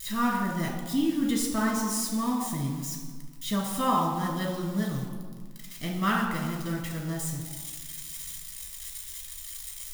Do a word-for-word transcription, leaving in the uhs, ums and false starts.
taught her that he who despises small things shall fall by little and little, and Marika had learnt her lesson.